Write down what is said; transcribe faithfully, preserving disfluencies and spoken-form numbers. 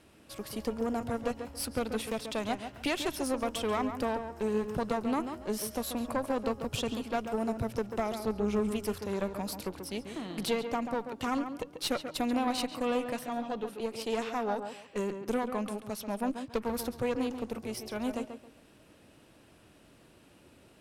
konstrukcji. To było naprawdę super doświadczenie. Pierwsze, co zobaczyłam, to y, podobno stosunkowo do poprzednich lat było naprawdę bardzo dużo widzów tej rekonstrukcji, gdzie tam, po, tam ciągnęła się kolejka samochodów i jak się jechało y, drogą dwupasmową, to po prostu po jednej i po drugiej stronie tak